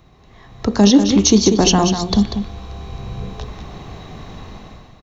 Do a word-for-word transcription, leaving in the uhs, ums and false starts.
покажи включите пожалуйста